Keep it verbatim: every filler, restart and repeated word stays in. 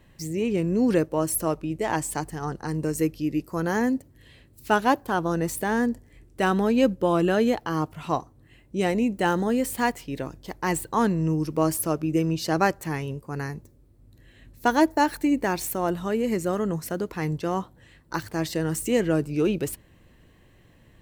زیه نور بازتابیده از سطح آن اندازه گیری کنند، فقط توانستند دمای بالای ابرها، یعنی دمای سطحی را که از آن نور بازتابیده می شود تعیین کنند. فقط وقتی در سالهای هزار و نهصد و پنجاه اخترشناسی رادیویی به